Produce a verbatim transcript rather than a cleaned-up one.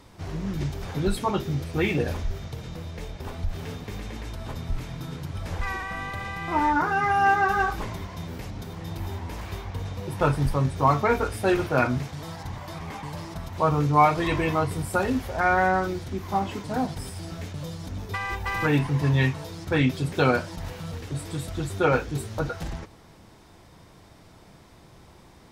I just want to complete it. Ah. This person's fun to drive with. Let's stay with them. Well done, driver. You're being nice and safe, and you passed your test. Please continue. Please, just do it. Just, just, just do it. Just. I